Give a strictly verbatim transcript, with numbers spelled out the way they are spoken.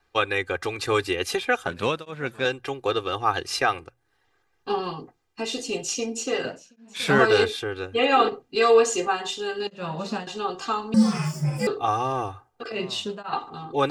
过那个中秋节，其实很多都是跟中国的文化很像的。嗯，还是挺亲切的。然是的，后也是的。也有也有我喜欢吃的那种，我喜欢吃那种汤面啊，都可以吃到，嗯。我